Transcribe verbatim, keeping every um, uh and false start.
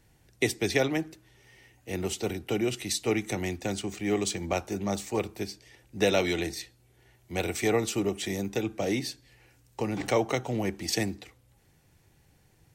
especialmente en los territorios que históricamente han sufrido los embates más fuertes de la violencia. Me refiero al suroccidente del país, con el Cauca como epicentro.